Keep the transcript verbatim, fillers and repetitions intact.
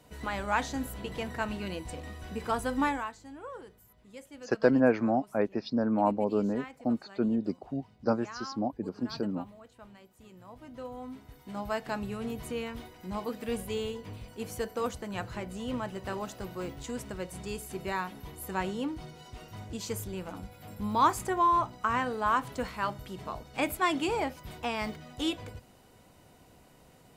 My Russian-speaking community because of my Russian roots. Cet aménagement a été finalement abandonné compte tenu des coûts d'investissement et de fonctionnement. Новая комьюнити, новых друзей и все то, что необходимо для того, чтобы чувствовать здесь себя своим и счастливым. Most of all, I love to help people. It's my gift, and it